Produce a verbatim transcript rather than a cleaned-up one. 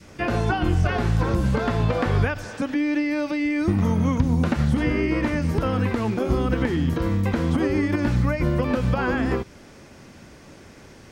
That's the beauty of you. Sweet as honey from the honeybee. Sweet as grape from the vine.